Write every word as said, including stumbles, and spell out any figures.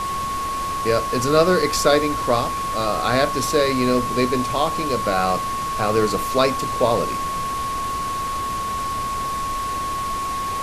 Yeah, it's another exciting crop. Uh, I have to say, you know, they've been talking about how there's a flight to quality.